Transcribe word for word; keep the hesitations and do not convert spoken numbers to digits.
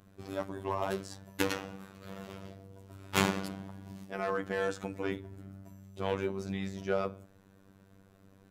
the upper glides. And our repair is complete. Told you it was an easy job.